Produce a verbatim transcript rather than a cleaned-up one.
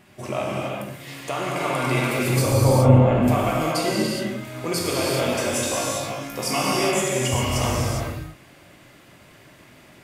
hochladen. Dann kann man den Versuchsaufbau an ein Fahrrad montieren und ist bereit für eine Testfahrt. Das machen wir jetzt und schauen uns an.